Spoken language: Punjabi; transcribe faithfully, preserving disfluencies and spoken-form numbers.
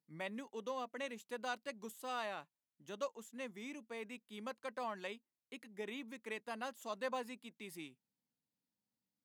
ਮੈਨੂੰ ਉਦੋਂ ਆਪਣੇ ਰਿਸ਼ਤੇਦਾਰ 'ਤੇ ਗੁੱਸਾ ਆਇਆ ਜਦੋਂ ਉਸਨੇ ਵੀਹ ਰੁਪਏ, ਦੀ ਕੀਮਤ ਘਟਾਉਣ ਲਈ ਇੱਕ ਗ਼ਰੀਬ ਵਿਕਰੇਤਾ ਨਾਲ ਸੌਦੇਬਾਜ਼ੀ ਕੀਤੀ ਸੀ।